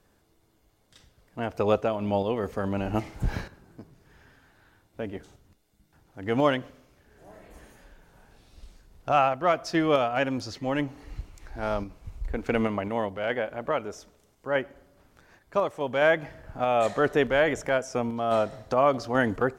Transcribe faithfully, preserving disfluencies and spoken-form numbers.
I have to let that one mull over for a minute, huh? Thank you. Uh, good morning. Uh, I brought two uh, items this morning. Um, couldn't fit them in my normal bag. I, I brought this bright, colorful bag, uh, birthday bag. It's got some uh, dogs wearing birth